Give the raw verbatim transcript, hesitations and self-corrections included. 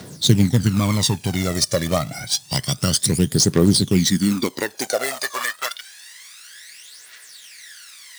Según confirmaron las autoridades talibanas, la catástrofe que se produce coincidiendo prácticamente con el cuarto